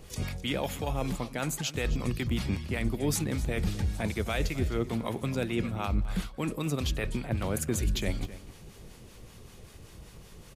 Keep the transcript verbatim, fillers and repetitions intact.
wie auch Vorhaben von ganzen Städten und Gebieten, die einen großen Impact, eine gewaltige Wirkung auf unser Leben haben und unseren Städten ein neues Gesicht schenken.